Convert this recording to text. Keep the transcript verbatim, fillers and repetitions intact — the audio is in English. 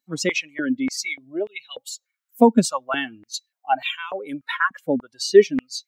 conversation here in D C really helps focus a lens on how impactful the decisions